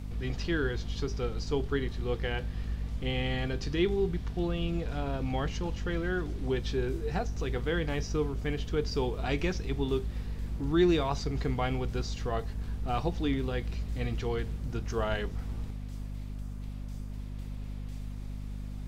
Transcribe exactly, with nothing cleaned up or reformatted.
the interior is just uh, so pretty to look at. And uh, today we'll be pulling a Marshall trailer, which is, it has like a very nice silver finish to it, so I guess it will look really awesome combined with this truck. Uh, hopefully you like and enjoyed the drive.